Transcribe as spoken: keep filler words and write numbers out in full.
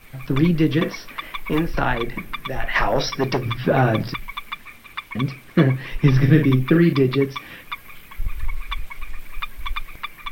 three digits inside that house. The uh, is going to be three digits.